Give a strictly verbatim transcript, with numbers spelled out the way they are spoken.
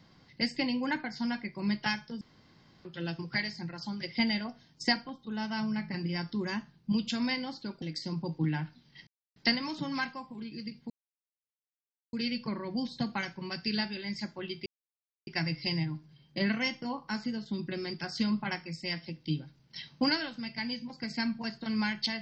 es que ninguna persona que cometa actos contra las mujeres en razón de género sea postulada a una candidatura, mucho menos que una elección popular. Tenemos un marco jurídico, jurídico robusto para combatir la violencia política de género. El reto ha sido su implementación para que sea efectiva. Uno de los mecanismos que se han puesto en marcha es